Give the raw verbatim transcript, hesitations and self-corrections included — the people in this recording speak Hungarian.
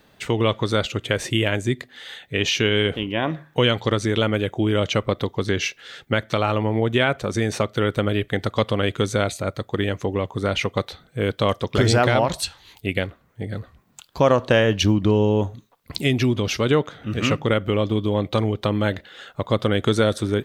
foglalkozást, hogyha ez hiányzik, és igen. olyankor azért lemegyek újra a csapatokhoz, és megtalálom a módját. Az én szakterületem egyébként a katonai közársz, tehát akkor ilyen foglalkozásokat tartok leginkább. Közelharc? Igen, igen. Karate, judo... Én judós vagyok, uh-huh. és akkor ebből adódóan tanultam meg a katonai közárchoz